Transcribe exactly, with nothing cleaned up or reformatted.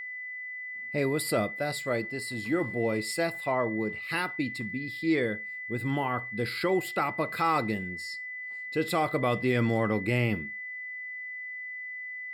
Hey, what's up? That's right. This is your boy, Seth Harwood, happy to be here with Mark, the Showstopper Coggins, to talk about the Immortal Game.